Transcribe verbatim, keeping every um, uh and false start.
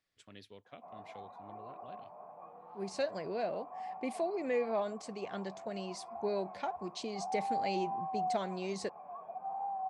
twenties World Cup. I'm sure we'll come on to that later. We certainly will. Before we move on to the under twenties World Cup, which is definitely big time news